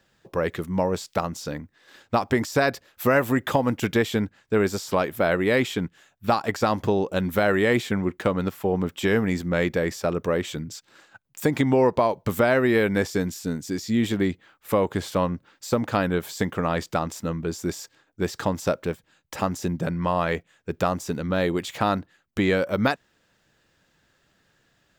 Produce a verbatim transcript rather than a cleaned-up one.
break of Morris dancing. That being said, for every common tradition, there is a slight variation. That example and variation would come in the form of Germany's May Day celebrations. Thinking more about Bavaria in this instance, it's usually focused on some kind of synchronized dance numbers, this this concept of Tanzen den Mai, the dance into May, which can be a, a met